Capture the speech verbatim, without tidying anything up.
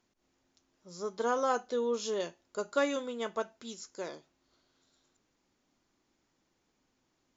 задрала ты уже какая у меня подписка